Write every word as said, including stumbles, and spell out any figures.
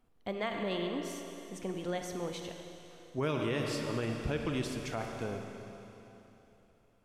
And that means there's going to be less moisture. Well, yes. I mean, people used to track the